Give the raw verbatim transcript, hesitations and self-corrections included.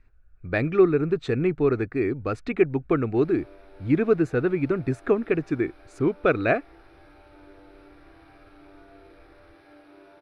பெங்களூர்ல இருந்து சென்னை போறதுக்கு பஸ் டிக்கெட் புக் பண்ணும்போது இருபது சதவிகிதம் டிஸ்கவுண்ட் கிடைச்சது. சூப்பர்ல!